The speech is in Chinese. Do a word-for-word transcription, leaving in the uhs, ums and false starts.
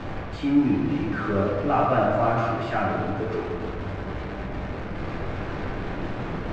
金缕梅科蜡瓣花属下的一个种。